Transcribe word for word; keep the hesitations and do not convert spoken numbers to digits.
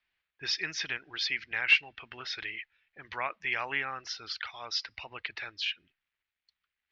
This incident received national publicity and brought the Alliance's cause to public attention.